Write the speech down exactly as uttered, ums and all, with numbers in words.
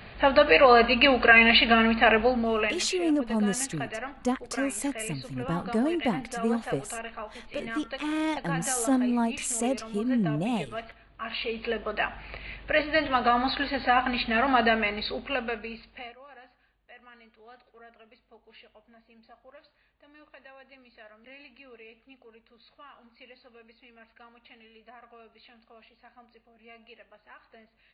Issuing upon the street, Dactyl said something about going back to the office, but the air and sunlight said him nay. პრეზიდენტმა გამოსვლის ეს აღნიშნა, რომ ადამიანის უფლებების სფერო არას პერმანენტულად ყურადღების ფოკუსში ყოფნას იმსახურებს და მიუხედავად იმისა, რომ რელიგიური, ეთნიკური თუ სხვა უმცირესობების მიმართ გამოჩენილი დარღვევების შემთხვევაში სახელმწიფო რეაგირებას ახდენს,